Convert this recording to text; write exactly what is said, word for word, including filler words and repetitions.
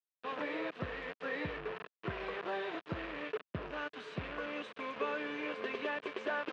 That's so serious, думаю, если я тебя